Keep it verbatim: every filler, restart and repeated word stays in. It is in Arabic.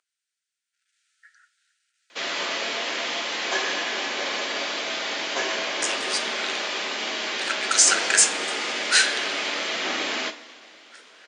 بيكسر الجسد.